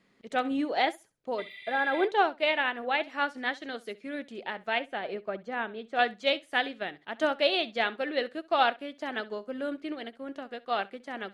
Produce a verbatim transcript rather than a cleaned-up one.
Itong U S port rana winter ke rana White House National Security Advisor e ko jam ye chol Jake Sullivan atoke ye jam ko lwel ke kor ke chana go ko lumtin wena ko winter ke kor ke chana